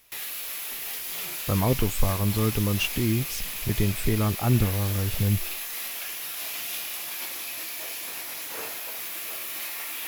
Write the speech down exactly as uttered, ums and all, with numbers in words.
Beim Autofahren sollte man stets mit den Fehlern anderer rechnen.